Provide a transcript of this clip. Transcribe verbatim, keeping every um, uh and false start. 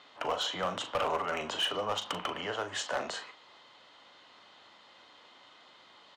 actuacions per a l'organització de les tutories a distància.